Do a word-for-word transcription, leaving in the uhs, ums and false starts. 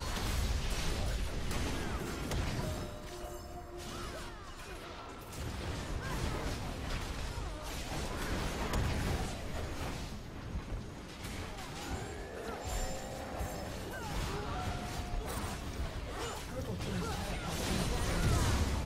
Purple team's turret has been